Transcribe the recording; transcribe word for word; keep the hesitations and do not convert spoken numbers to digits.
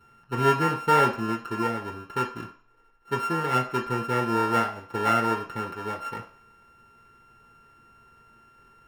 but he again failed to meet Coriolis and Percy, so soon after Prince Andrew arrived, the latter returned to Russia.